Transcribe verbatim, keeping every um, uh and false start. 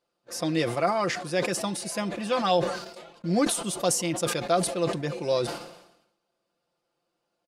que são nevrálgicos é a questão do sistema prisional. Muitos dos pacientes afetados pela tuberculose